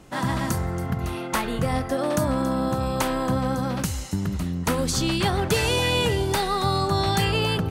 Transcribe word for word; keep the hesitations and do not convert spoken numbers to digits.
ありがとう星より